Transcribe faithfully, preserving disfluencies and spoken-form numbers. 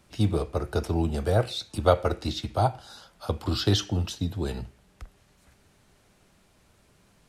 Iba per Catalunya Verds i va participar a Procés Constituent.